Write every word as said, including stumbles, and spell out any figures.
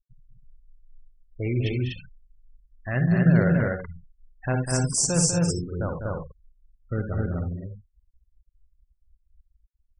Asia, and America have successfully developed further.